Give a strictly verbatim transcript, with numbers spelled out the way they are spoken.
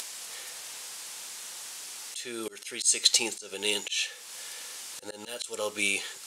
two or three sixteenths of an inch, and then that's what I'll be